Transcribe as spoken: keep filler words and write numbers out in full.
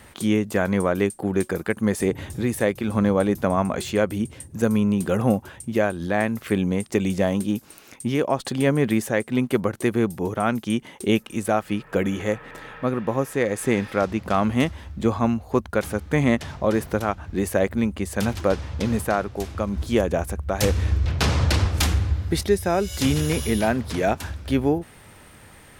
किए जाने वाले कूड़े करकट में से रिसाइकिल होने वाली तमाम अशिया भी ज़मीनी गड्ढों या लैंडफिल में चली जाएंगी। ये ऑस्ट्रेलिया में रिसाइकलिंग के बढ़ते हुए बहरान की एक इजाफी कड़ी है, मगर बहुत से ऐसे इनफरादी काम हैं जो हम खुद कर सकते हैं और इस तरह रिसाइकलिंग की सनत पर इन्हिसार को कम किया जा सकता है। पिछले साल चीन ने ऐलान किया कि वो